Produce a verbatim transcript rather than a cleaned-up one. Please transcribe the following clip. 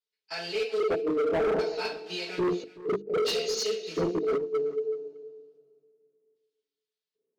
All'epoca infatti erano successe il